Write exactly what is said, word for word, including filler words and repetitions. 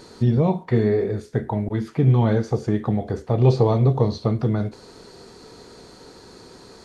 Pido que este, con whisky no es así como que estarlo sobando constantemente